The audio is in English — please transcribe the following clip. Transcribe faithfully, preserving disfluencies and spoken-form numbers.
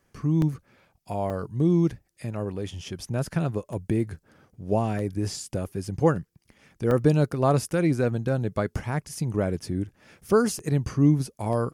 improve our mood and our relationships. And that's kind of a, a big why this stuff is important. There have been a, a lot of studies that have been done by practicing gratitude. First, it improves our